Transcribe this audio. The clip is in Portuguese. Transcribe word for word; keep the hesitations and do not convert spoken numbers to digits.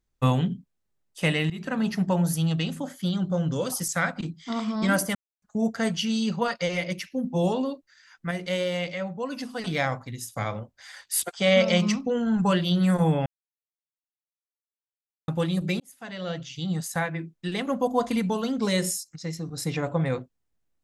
pão, que ela é literalmente um pãozinho bem fofinho, um pão doce, sabe? E nós Aham. temos cuca de... ro- É, é tipo um bolo, mas é, é o bolo de royal que eles falam. Só que é, é tipo Aham. um bolinho, um bolinho bem esfareladinho, sabe? Lembra um pouco aquele bolo inglês. Não sei se você já comeu.